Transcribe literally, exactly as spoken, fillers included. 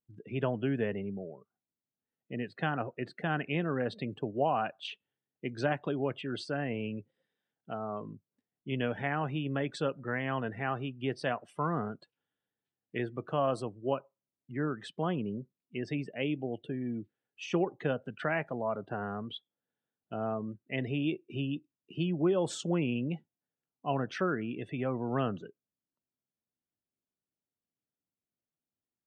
he don't do that anymore. And it's kind of it's kind of interesting to watch exactly what you're saying. Um, you know, how he makes up ground and how he gets out front is because of what you're explaining. Is he's able to shortcut the track a lot of times, um, and he he he will swing on a tree if he overruns it.